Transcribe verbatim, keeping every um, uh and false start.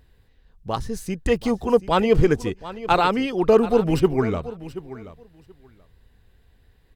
বাসের সিটটায় কেউ কোনো পানীয় ফেলেছে আর আমি ওটার উপর বসে পড়লাম।